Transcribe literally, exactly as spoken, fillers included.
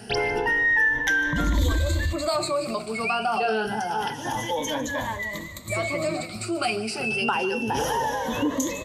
不知道说什么胡说八道。对对对对对。然后他就是出门一瞬间，马云买。